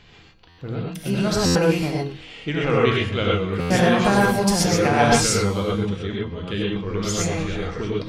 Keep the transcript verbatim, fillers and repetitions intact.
¿Perdón? Irnos al origen. Irnos al origen, claro. Que remontar muchas escalas. Pero aquí hay un problema con la